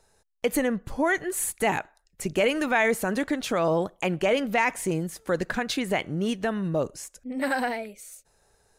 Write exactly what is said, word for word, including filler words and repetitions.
It's an important step to getting the virus under control and getting vaccines for the countries that need them most. Nice.